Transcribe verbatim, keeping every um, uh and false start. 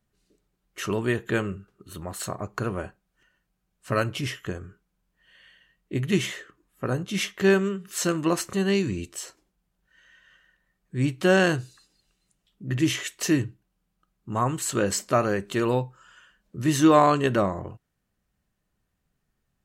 člověkem z masa a krve, Františkem. I když Františkem jsem vlastně nejvíc. Víte, když chci, mám své staré tělo vizuálně dál.